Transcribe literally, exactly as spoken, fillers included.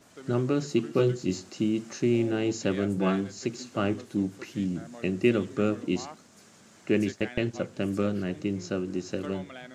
Number sequence is T three nine seven one six five two P and date of birth is twenty-second September nineteen seventy-seven.